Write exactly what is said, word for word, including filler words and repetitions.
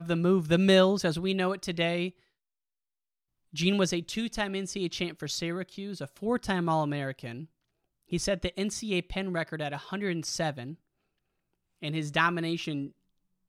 the move, the Mills, as we know it today. Gene was a two-time N C double A champ for Syracuse, a four-time All-American. He set the N C double A pen record at one hundred seven, and his domination